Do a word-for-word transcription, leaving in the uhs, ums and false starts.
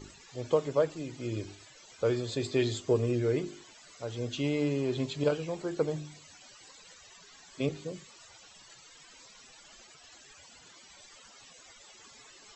Um toque vai que, que talvez você esteja disponível aí. A gente, a gente viaja junto aí também. Sim, sim.